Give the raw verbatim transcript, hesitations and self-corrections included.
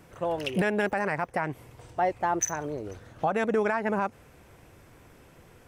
คลองเดินเดินไปทางไหนครับอาจารย์ไปตามทางนี่อยู่อ๋อเดินไปดูก็ได้ใช่ไหมครับ